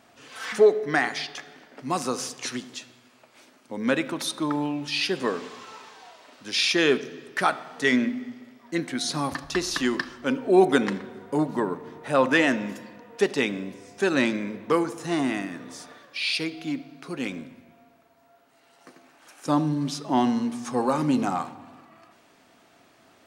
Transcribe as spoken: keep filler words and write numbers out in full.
Fork-mashed, Mother's Treat. Or medical school shiver, the shiv cutting into soft tissue, an organ ogre held in, fitting, filling both hands, shaky pudding. Thumbs on foramina,